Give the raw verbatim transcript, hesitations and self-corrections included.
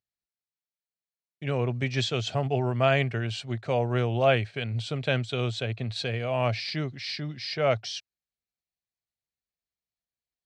You know, it'll be just those humble reminders we call real life. And sometimes those I can say, oh, shoot, shoot, shucks.